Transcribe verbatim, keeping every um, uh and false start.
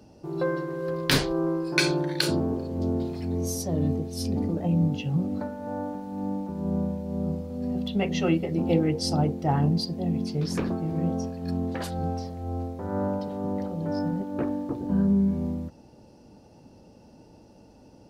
So this little angel, you have to make sure you get the irid side down. So there it is, the irid. Different colours in it. Um,